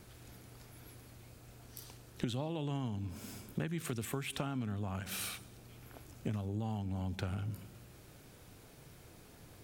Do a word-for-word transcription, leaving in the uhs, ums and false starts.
who's all alone, maybe for the first time in her life in a long, long time.